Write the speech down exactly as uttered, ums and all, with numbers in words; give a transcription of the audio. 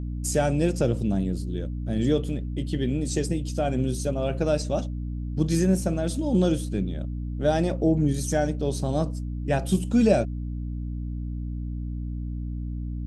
müzisyenleri tarafından yazılıyor. Yani Riot'un ekibinin içerisinde iki tane müzisyen arkadaş var. Bu dizinin senaryosunu onlar üstleniyor. Ve hani o müzisyenlikte o sanat ya tutkuyla